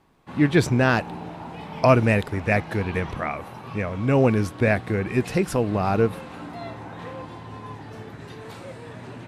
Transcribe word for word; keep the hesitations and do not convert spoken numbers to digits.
You're just not automatically that good at improv. You know, no one is that good. It takes a lot of